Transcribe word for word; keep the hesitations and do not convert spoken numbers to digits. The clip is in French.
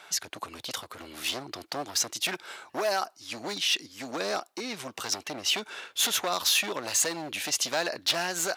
puisque tout comme le titre que l'on vient d'entendre s'intitule Where You Wish You Were, et vous le présentez, messieurs, ce soir sur la scène du festival Jazz